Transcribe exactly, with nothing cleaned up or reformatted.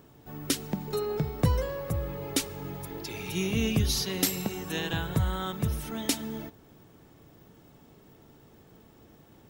To hear you say that I'm your friend.